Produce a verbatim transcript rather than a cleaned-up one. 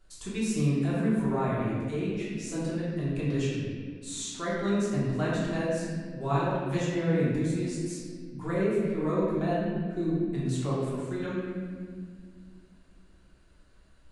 to be seen every variety of age, sentiment, and condition. Striplings and pledged heads, wild, visionary enthusiasts, grave, heroic men who, in the struggle for freedom,